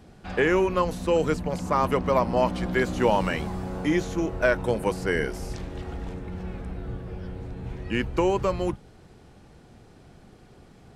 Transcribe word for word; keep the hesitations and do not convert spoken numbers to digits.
Eu não sou responsável pela morte deste homem. Isso é com vocês. E toda multidão